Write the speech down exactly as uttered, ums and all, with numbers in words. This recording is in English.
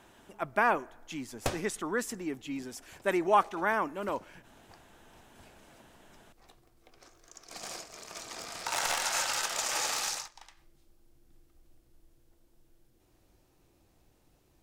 about Jesus, the historicity of Jesus, that he walked around. No, no.